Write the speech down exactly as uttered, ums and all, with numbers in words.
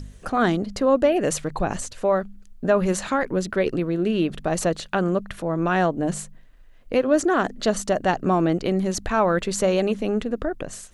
inclined to obey this request, for, though his heart was greatly relieved by such unlooked-for mildness, it was not just at that moment in his power to say anything to the purpose.